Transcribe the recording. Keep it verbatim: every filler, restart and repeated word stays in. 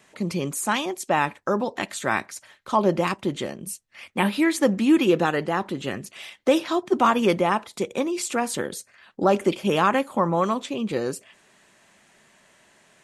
contains science-backed herbal extracts called adaptogens. Now, here's the beauty about adaptogens. They help the body adapt to any stressors, like the chaotic hormonal changes